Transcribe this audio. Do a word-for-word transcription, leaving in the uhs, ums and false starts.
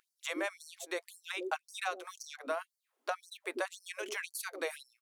ਜੇ ਮੈਂ ਮੈਚ ਦੇਖਣ ਲਈ ਅੱਧੀ ਰਾਤ ਨੂੰ ਜਾਗਦਾ ਤਾਂ ਮੇਰੇ ਪਿਤਾ ਜੀ ਮੈਨੂੰ ਝਿੜਕ ਸਕਦੇ ਹਨ।